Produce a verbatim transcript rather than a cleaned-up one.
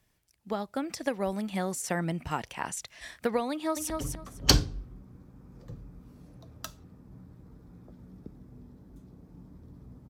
Welcome to the Rolling Hills Sermon Podcast. The Rolling Hills... Rolling Hills...